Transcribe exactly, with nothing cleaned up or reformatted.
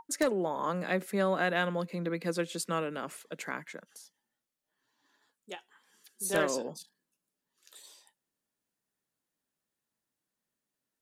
It's get long, I feel, at Animal Kingdom because there's just not enough attractions. Yeah. So...